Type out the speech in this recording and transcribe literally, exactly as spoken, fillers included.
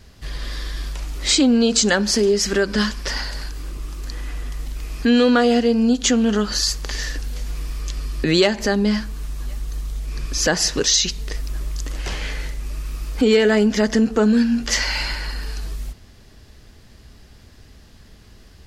Și nici n-am să ies vreodată. Nu mai are niciun rost. Viața mea s-a sfârșit. El a intrat în pământ